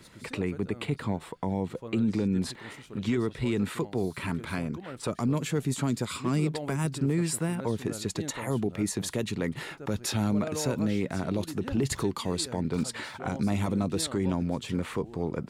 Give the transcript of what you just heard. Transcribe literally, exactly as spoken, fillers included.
with the kick-off of England's European football campaign. So I'm not sure if he's trying to hide bad news there or if it's just a terrible piece of scheduling. But um, certainly uh, a lot of the political correspondents uh, may have another screen on watching the football at the